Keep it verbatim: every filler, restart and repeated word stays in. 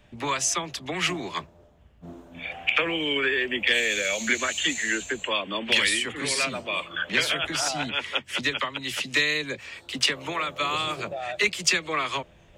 Boissante, bonjour. Salut les Michael, emblématique, je sais pas, mais bon, bien il est sûr toujours que là, si. Là-bas. Bien sûr que si. Fidèle parmi les fidèles, qui tient bon la barre et qui tient bon la rampe.